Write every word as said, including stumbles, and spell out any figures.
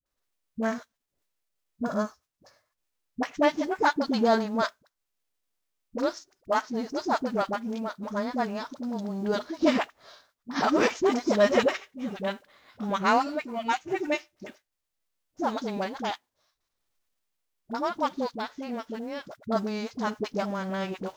Nah heeh. Max max itu seratus tiga puluh lima. Terus last list tuh seratus delapan puluh lima. Makanya tadinya aku tuh mau mundur. Kayak aku expansion aja deh gitu kan. Mahalan nih kalau last list nih. Sama sing banyak kayak aku konsultasi, maksudnya lebih cantik yang mana gitu.